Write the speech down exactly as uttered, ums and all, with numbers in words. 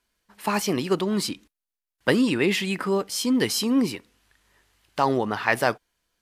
发现了一个东西，本以为是一颗新的星星。当我们还在